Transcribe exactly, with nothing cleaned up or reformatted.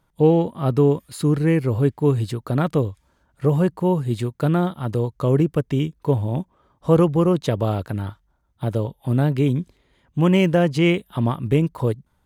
ᱚ, ᱟᱫᱚ ᱥᱩᱨ ᱨᱮ ᱨᱚᱦᱚᱭ ᱠᱚ ᱦᱤᱡᱩᱜ ᱠᱟᱱᱟ ᱛᱚ, ᱨᱚᱦᱚᱭ ᱠᱚ ᱦᱤᱡᱩᱜ ᱠᱟᱱᱟ ᱟᱫᱚ ᱠᱟᱣᱰᱤ ᱯᱟᱛᱤ ᱠᱚᱦᱚᱸ ᱦᱚᱨᱚᱵᱚᱨᱚ ᱪᱟᱵᱟ ᱟᱠᱟᱱᱟ ᱾ ᱟᱫᱚ ᱚᱱᱟ ᱜᱮᱧ ᱢᱚᱱᱮᱭᱮᱫᱟ ᱡᱮ ᱟᱢᱟᱜ ᱵᱮᱝᱠ ᱠᱷᱚᱡ